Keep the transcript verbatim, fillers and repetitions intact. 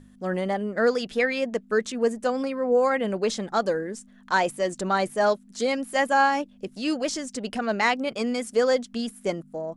Learning at an early period that virtue was its only reward and a wish in others, I says to myself, Jim, says I, if you wishes to become a magnate in this village, be sinful.